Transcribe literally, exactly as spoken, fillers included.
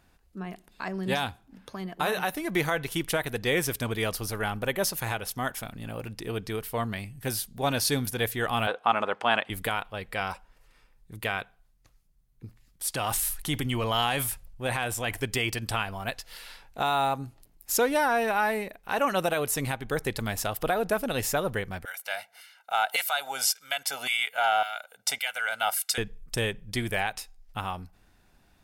my island yeah. planet life. I, I think it'd be hard to keep track of the days if nobody else was around, but I guess if I had a smartphone, you know, it, it would do it for me. Because one assumes that if you're on a on another planet, you've got like uh, you've got stuff keeping you alive that has like the date and time on it. Um, so yeah, I, I I don't know that I would sing happy birthday to myself, but I would definitely celebrate my birthday uh, if I was mentally uh, together enough to to do that. Um,